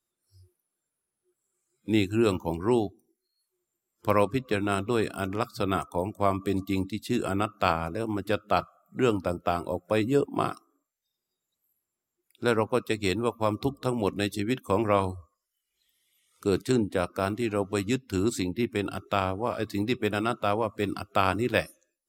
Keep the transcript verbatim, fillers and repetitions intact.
นี่เรื่องของรูปพอเราพิจารณาด้วยลักษณะของความเป็นจริงที่ชื่ออนัตตาแล้วมันจะตัดเรื่องต่างๆออกไปเยอะมากและเราก็จะเห็นว่าความทุกข์ทั้งหมดในชีวิตของเราเกิดขึ้นจากการที่เราไปยึดถือสิ่งที่เป็นอัตตาว่าไอ้สิ่งที่เป็นอนัตตาว่าเป็นอัตตานี่แหละ